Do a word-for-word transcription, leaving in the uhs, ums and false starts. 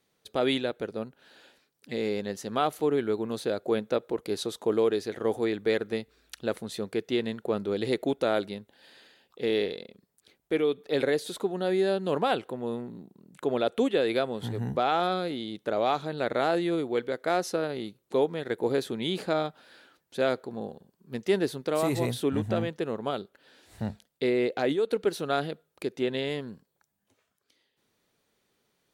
espabila, perdón, eh, en el semáforo y luego uno se da cuenta porque esos colores, el rojo y el verde, la función que tienen cuando él ejecuta a alguien. Eh, pero el resto es como una vida normal, como, como la tuya, digamos. Uh-huh. Va y trabaja en la radio y vuelve a casa y come, recoge a su hija. O sea, como, ¿me entiendes? Un trabajo sí, sí. absolutamente uh-huh. normal. Uh-huh. Eh, hay otro personaje que tiene